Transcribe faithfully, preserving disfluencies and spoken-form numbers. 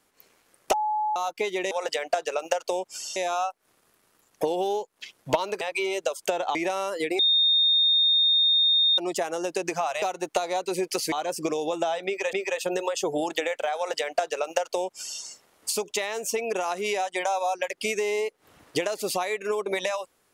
के जिहड़े एजेंट जलंधर तो बंद है कि ये दफ्तर जिहड़ियां चैनल दे दिखा रहे कर दिता गया। तुसीं तस्वीर इस ग्लोबल दा इमीग्रेशन दे मशहूर जिहड़े ट्रैवल एजेंट जलंधर तो सुखचैन सिंह राही आ जिहड़ा वा लड़की दे जिहड़ा सुसाइड नोट मिलिया